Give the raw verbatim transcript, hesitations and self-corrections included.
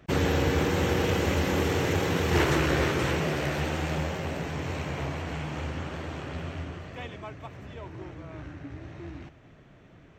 Elle est mal partie encore. Euh...